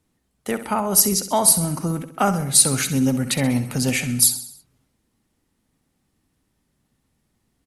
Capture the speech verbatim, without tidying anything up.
Their policies also include other socially libertarian positions.